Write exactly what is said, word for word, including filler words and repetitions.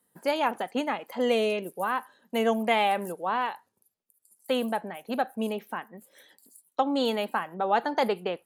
เจ๊อยากจัดที่ไหนทะเลหรือว่าในโรงแรมหรือว่าธีมแบบไหนที่แบบมีในฝันต้องมีในฝันแบบว่าตั้งแต่เด็ก